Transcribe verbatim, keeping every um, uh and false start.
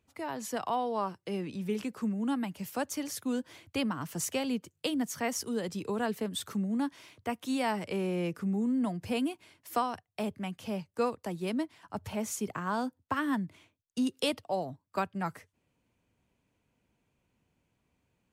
Opgørelse over, øh, i hvilke kommuner man kan få tilskud, det er meget forskelligt. enogtres ud af de otteoghalvfems kommuner, der giver øh, kommunen nogle penge for, at man kan gå derhjemme og passe sit eget barn i et år, godt nok.